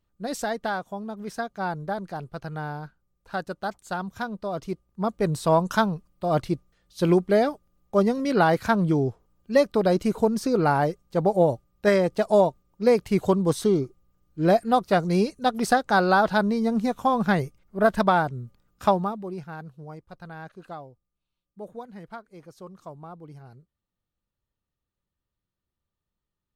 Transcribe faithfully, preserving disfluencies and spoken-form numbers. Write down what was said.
ในสายตาของนักวิชาการด้านการพัฒนาถ้าจะตัดสามครั้งต่ออาทิตย์มาเป็นสองครั้งต่ออาทิตย์สรุปแล้วก็ยังมีหลายครั้งอยู่เลขตัวใดที่คนซื้อหลายจะบ่ออกแต่จะออกเลขที่คนบ่ซื้อและนอกจากนี้นักวิชาการลาวท่านนี้ยังเรียกร้องให้รัฐบาลเข้ามาบริหารหวยพัฒนาคือเก่าบ่ควรให้ภาคเอกชนเข้ามาบริหาร